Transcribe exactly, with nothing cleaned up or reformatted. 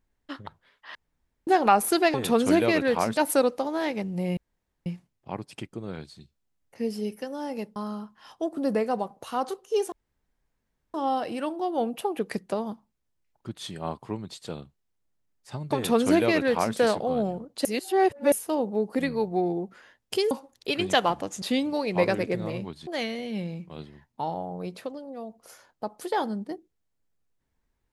그냥 라스베이거스 네, 전 전략을 세계를 다 할 수, 돈가스로 떠나야겠네. 바로 티켓 끊어야지. 그지, 끊어야겠다. 어, 근데 내가 막 바둑기사 이런 거면 엄청 좋겠다. 그치. 아, 그러면 진짜 그럼 상대 전 전략을 세계를 다 할 수 진짜, 있을 거 아니야. 어, 제스처했어. 뭐, 그리고 음, 뭐, 퀸 일 인자 그니까. 나다. 진짜 주인공이 바로 내가 일 등 하는 되겠네. 거지. 네. 맞아. 어, 이 초능력 나쁘지 않은데?